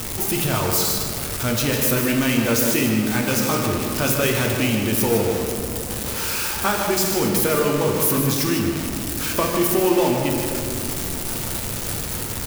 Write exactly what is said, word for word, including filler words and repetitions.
The cows, and yet they remained as thin and as ugly as they had been before. At this point, Pharaoh woke from his dream, but before long he...